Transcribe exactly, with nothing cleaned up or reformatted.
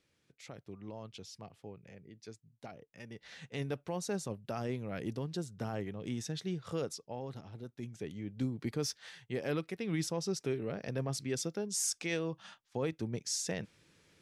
tried to launch a smartphone and it just died. And it, in the process of dying, right, it don't just die, you know, it essentially hurts all the other things that you do because you're allocating resources to it, right? And there must be a certain scale for it to make sense.